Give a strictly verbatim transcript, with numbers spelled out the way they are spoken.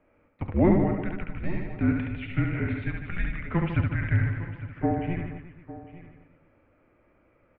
The boy wanted to believe that his friend had simply become separated from him.